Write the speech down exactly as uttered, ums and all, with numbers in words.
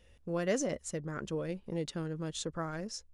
"What is it?" said Mountjoy, in a tone of much surprise.